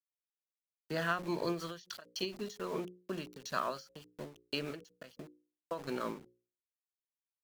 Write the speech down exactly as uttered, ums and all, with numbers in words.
Wir haben unsere strategische und politische Ausrichtung dementsprechend vorgenommen.